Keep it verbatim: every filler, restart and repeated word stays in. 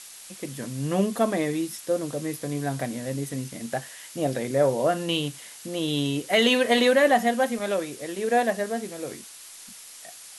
Que yo nunca me he visto, nunca me he visto ni Blancanieves, ni Cenicienta, ni El Rey León, ni, ni... El libro, el libro de la selva sí me lo vi, el libro de la selva sí me lo vi.